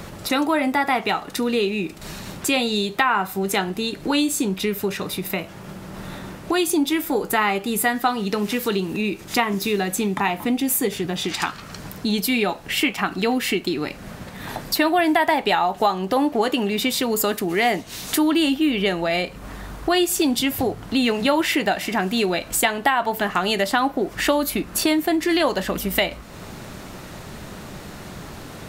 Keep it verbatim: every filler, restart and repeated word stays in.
全国人大代表朱烈玉建议大幅降低微信支付手续费。微信支付在第三方移动支付领域占据了近百分之四十的市场，已具有市场优势地位。全国人大代表、广东国鼎律师事务所主任朱烈玉认为，微信支付利用优势的市场地位，向大部分行业的商户收取千分之六的手续费。